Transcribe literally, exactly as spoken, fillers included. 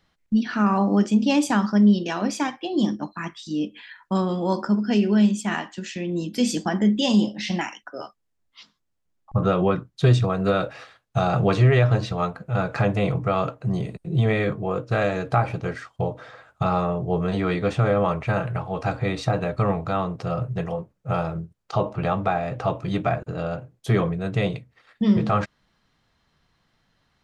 你好，我今天想和你聊一下电影的话题。嗯，我可不可以问一下，就是你最喜欢的电影是哪一个？好的，我最喜欢的，呃，我其实也很喜欢呃看电影，不知道你，因为我在大学的时候，啊、我们有一个校园网站，然后它可以下载各种各样的那种呃 top 两百、top 一百的最有名的电影。嗯